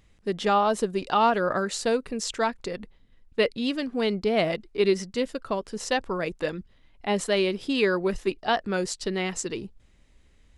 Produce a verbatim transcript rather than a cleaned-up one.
The jaws of the otter are so constructed that even when dead, it is difficult to separate them, as they adhere with the utmost tenacity.